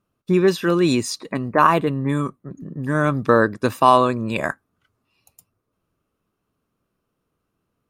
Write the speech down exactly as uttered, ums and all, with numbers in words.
He was released and died in New- Nuremberg the following year.